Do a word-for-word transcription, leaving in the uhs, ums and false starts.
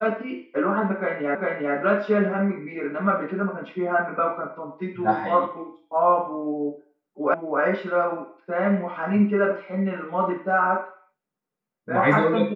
دلوقتي الواحد ما كان يعني كان يعني دلوقتي شايل هم كبير، انما قبل كده ما كانش فيه هم بقى، وكان تنطيط ده حقيقي. وضرب وصحاب و... و- وعشره وفاهم وحنين كده، بتحن للماضي بتاعك. فاهم وعايز اقول حتى لك انت.